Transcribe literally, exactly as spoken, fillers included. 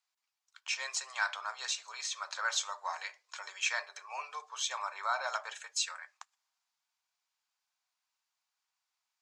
Ci ha insegnato una via sicurissima attraverso la quale, tra le vicende del mondo, possiamo arrivare alla perfezione.